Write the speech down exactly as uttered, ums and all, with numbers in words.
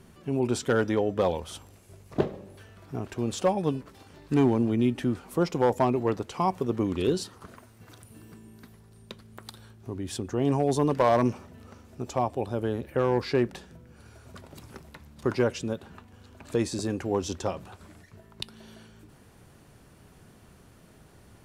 and we'll discard the old bellows. Now to install the new one, we need to first of all find out where the top of the boot is. There'll be some drain holes on the bottom. The top will have an arrow-shaped projection that faces in towards the tub.